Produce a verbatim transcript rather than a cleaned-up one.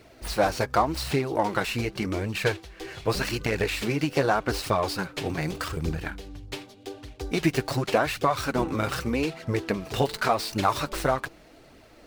Es werden ganz viele engagierte Menschen, die sich in dieser schwierigen Lebensphase um ihn kümmern. Ich bin der Kurt Eschbacher und möchte mich mit dem Podcast «Nachgefragt»